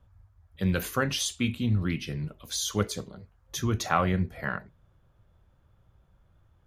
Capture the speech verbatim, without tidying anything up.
In the French-speaking region of Switzerland to Italian parent.